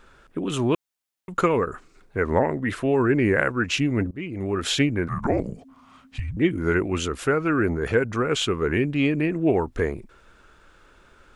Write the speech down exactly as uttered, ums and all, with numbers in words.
It was a little of color, and long before any average human being would have seen it at all, he knew that it was a feather in the headdress of an Indian in war paint.